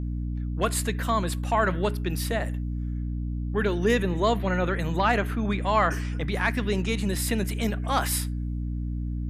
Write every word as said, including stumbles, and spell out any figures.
What's to come is part of what's been said. We're to live and love one another in light of who we are and be actively engaging the sin that's in us.